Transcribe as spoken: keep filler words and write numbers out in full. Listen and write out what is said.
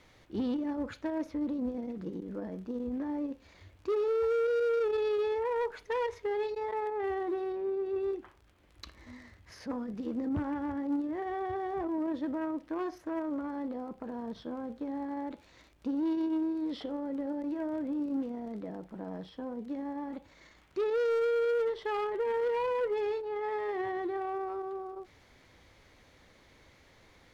į aukštas jūrinėlį vadinai, į aukštas jūrinėlį. Sodin mane už balto salalio, prašo gerti žoliojo vynelio, prašo gerti žoliojo vynelio.